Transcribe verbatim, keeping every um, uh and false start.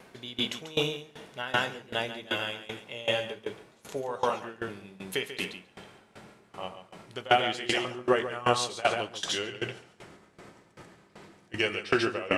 to be between nine hundred ninety-nine and four hundred fifty. Uh, the value is eight hundred right now, so that looks good. Again, the trigger value